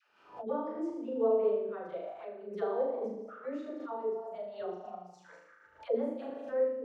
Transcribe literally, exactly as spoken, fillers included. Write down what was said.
Welcome to the Wellbeing Project, where we delve into crucial topics within the health industry. In this episode,